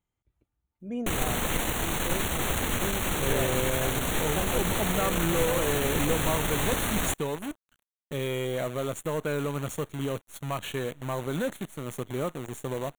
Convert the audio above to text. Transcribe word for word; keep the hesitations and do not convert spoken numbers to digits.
Meanwhile, אמנם לא מרוול נטפליקס טוב, אבל הסדרות האלה לא מנסות להיות מה שמרוול נטפליקס מנסות להיות, אז זה סבבה.